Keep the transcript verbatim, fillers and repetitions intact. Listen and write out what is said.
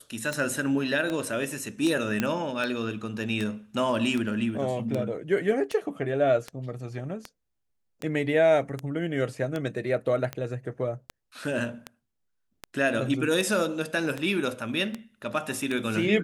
quizás al ser muy largos a veces se pierde, ¿no? Algo del contenido. No, libro, libro, Oh, sin duda. claro. Yo, yo de hecho escogería las conversaciones y me iría, por ejemplo, a mi universidad, me metería a todas las clases que pueda. Claro, y pero Entonces, eso no está en los libros también. Capaz te sirve con los sí, libros.